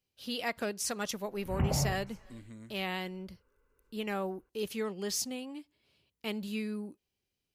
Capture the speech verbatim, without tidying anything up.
he echoed so much of what we've already said. Mm-hmm. And, you know, if you're listening and you